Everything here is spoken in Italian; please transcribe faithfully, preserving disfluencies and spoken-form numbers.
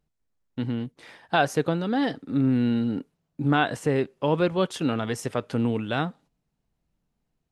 Mhm. Ah, secondo me, mm, ma se Overwatch non avesse fatto nulla,